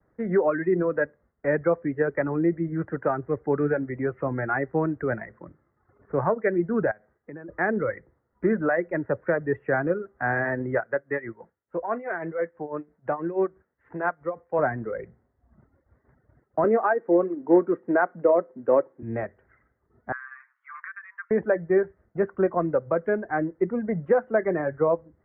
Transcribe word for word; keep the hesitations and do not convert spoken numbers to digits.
You already know that AirDrop feature can only be used to transfer photos and videos from an iPhone to an iPhone. So how can we do that in an Android? Please like and subscribe this channel, and yeah, that there you go. So on your Android phone, download Snapdrop for Android. On your iPhone, go to snapdot dot net and you'll get an interface like this. Just click on the button and it will be just like an AirDrop.